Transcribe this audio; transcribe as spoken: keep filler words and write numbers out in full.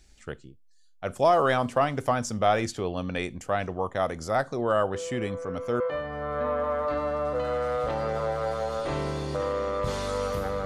tricky. I'd fly around trying to find some bodies to eliminate and trying to work out exactly where I was shooting from a third